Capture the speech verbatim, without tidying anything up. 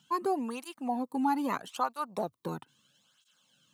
ᱱᱚᱣᱟ ᱫᱚ ᱢᱤᱨᱤᱠ ᱢᱚᱦᱚᱠᱩᱢᱟ ᱨᱮᱭᱟᱜ ᱥᱚᱫᱚᱨ ᱫᱚᱯᱛᱚᱨ᱾